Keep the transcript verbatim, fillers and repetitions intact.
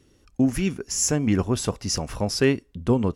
où vivent cinq mille ressortissants français, dont notamment